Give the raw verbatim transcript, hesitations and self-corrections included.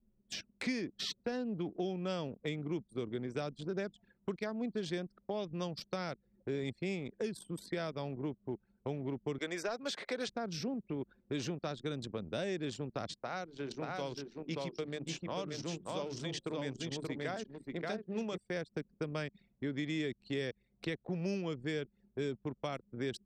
que, estando ou não em grupos organizados de adeptos, porque há muita gente que pode não estar, enfim, associada a um grupo, a um grupo organizado, mas que queira estar junto, junto às grandes bandeiras, junto às tarjas, junto aos junto equipamentos sonoros, junto aos junto instrumentos, aos musicais. musicais. E, portanto, numa festa que também eu diria que é, que é comum haver uh, por parte deste